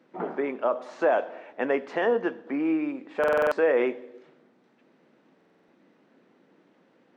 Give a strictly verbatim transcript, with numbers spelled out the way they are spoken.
being upset. And they tended to be, shall I say,